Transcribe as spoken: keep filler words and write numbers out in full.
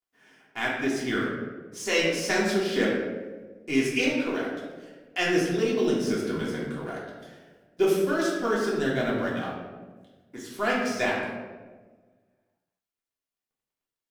at this hearing saying censorship is incorrect and this labeling system is incorrect, the first person they're going to bring up is Frank Zappa.